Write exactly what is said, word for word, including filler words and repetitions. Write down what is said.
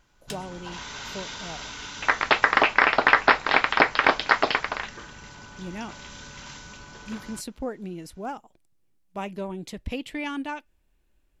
quality for all. You know, you can support me as well by going to patreon dot